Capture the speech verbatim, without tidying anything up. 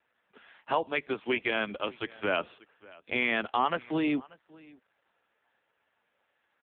help make this weekend a success. And honestly,